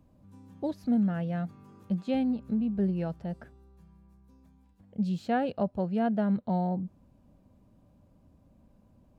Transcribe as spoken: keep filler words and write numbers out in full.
ósmego maja, Dzień Bibliotek. Dzisiaj opowiadam o